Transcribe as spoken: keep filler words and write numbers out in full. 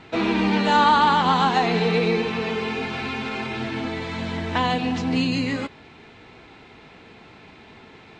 And new